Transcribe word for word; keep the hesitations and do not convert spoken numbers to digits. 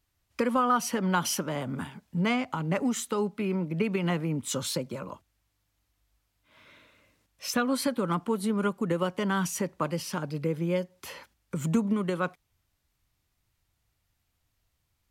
Trvala jsem na svém, ne a neustoupím, kdyby nevím, co se dělo. Stalo se to na podzim roku devatenáct set padesát devět, v dubnu devatenáct